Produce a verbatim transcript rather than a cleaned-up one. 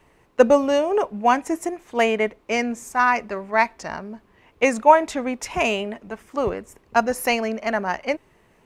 The balloon, once it's inflated inside the rectum, is going to retain the fluids of the saline enema.